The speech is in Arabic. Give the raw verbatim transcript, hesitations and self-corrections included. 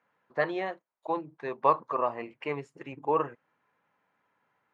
تانية كنت باكره الchemistry كره